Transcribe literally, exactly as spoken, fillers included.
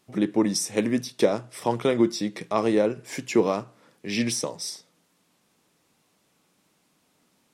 Les polices Helvetica, Franklin Gothic, Arial, Futura, Gilles Sens.